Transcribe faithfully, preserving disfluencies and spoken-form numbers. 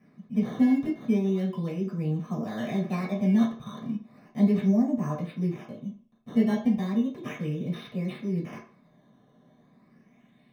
The scent is really a gray-green color as that of a nut pine, and is worn about as loosely, so that the body of the tree is scarcely